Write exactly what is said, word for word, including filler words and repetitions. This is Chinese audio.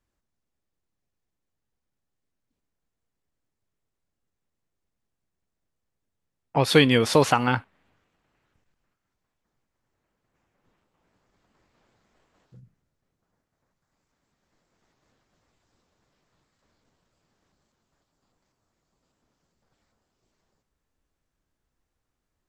哦，所以你有受伤啊？